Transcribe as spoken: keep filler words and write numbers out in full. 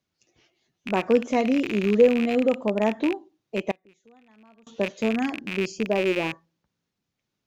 Bakoitzari hirurehun euro kobratu eta pisuan hamabost pertsona bizi badira.